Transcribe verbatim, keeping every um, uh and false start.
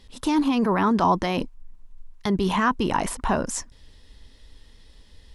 He can't hang around all day and be happy, I suppose.